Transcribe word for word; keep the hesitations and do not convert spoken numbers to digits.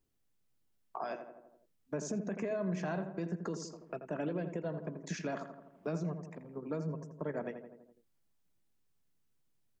آه، بس انت كده مش عارف بقية القصة، فانت غالبا كده ما كملتش الاخر، لازم تكمله، لازم تتفرج عليه.